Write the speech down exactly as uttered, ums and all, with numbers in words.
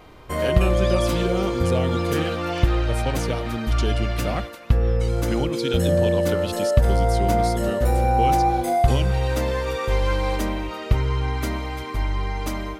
ändern sie das wieder und sagen, okay, davor das Jahr hatten wir nämlich Jadrian Clark. Wir holen uns wieder einen Import auf der wichtigsten Position des American Footballs. Und